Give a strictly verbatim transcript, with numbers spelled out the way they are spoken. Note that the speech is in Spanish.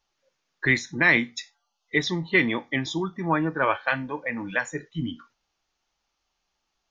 Chris Knight es un genio en su último año trabajando en un láser químico.